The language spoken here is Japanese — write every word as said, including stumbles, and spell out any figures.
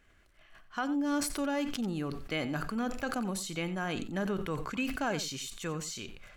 ハンガーストライキによって亡くなったかもしれないなどと繰り返し主張し、